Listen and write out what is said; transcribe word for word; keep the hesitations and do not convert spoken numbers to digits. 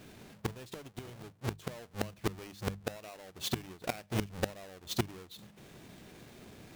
when they started doing the, the twelve-month release and they bought out all the studios, Activision bought out all the studios,